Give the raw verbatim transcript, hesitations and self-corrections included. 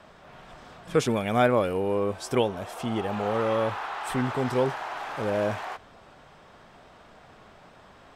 Første omgangen her var jo strålende. Fire mål og full kontroll. Og det